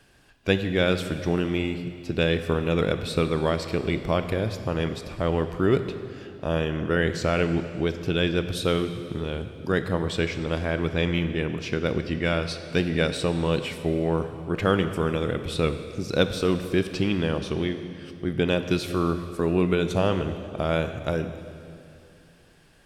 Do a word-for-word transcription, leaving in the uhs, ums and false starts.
Thank you guys for joining me today for another episode of the Rice Kill Elite podcast. My name is Tyler Pruitt. I'm very excited w- with today's episode and the great conversation that I had with Amy and being able to share that with you guys. Thank you guys so much for returning for another episode. This is episode fifteen now, so we've, we've been at this for, for a little bit of time, and I, I